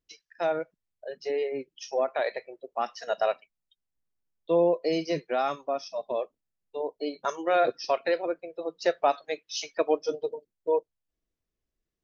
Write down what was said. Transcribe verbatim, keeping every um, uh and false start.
শিক্ষার যে ছোঁয়াটা এটা কিন্তু পাচ্ছে না তারা ঠিক। তো এই যে গ্রাম বা শহর, তো এই আমরা সরকারি ভাবে কিন্তু হচ্ছে প্রাথমিক শিক্ষা পর্যন্ত কিন্তু